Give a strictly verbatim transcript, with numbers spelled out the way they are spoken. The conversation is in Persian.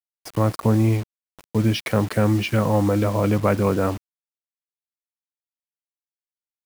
قسمت کنی خودش کم کم میشه عامل حال بد آدم.